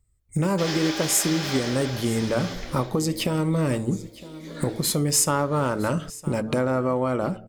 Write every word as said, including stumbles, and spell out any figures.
Nnaabagereka Sylvia Najjenda akoze ky'amaanyi okusomesa abaana naddala abawala